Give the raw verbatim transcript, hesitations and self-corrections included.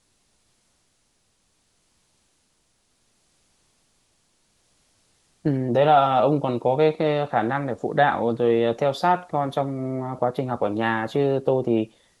Ừ, đấy là ông còn có cái, cái khả năng để phụ đạo rồi theo sát con trong quá trình học ở nhà, chứ tôi thì